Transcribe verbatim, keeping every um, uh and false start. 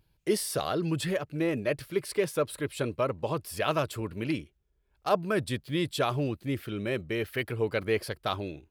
اس سال مجھے اپنے نیٹ فلکس کے سبسکرپشن پر بہت زیادہ چھوٹ ملی۔ اب میں جتنی چاہوں اتنی فلمیں بے فکر ہو کر دیکھ سکتا ہوں۔